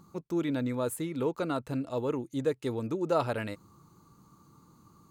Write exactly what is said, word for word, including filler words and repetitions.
ಪುತ್ತೂರಿನ ನಿವಾಸಿ ಲೋಕನಾಥನ್ ಅವರು ಇದಕ್ಕೆ ಒಂದು ಉದಾಹರಣೆ.